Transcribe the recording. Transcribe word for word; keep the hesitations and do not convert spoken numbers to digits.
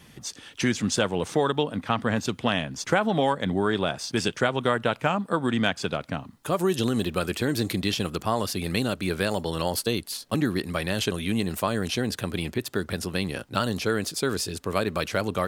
Choose from several affordable and comprehensive plans. Travel more and worry less. Visit travel guard dot com or rudy maxa dot com. Coverage limited by the terms and condition of the policy and may not be available in all states. Underwritten by National Union and Fire Insurance Company in Pittsburgh, Pennsylvania. Non-insurance services provided by Travel Guard.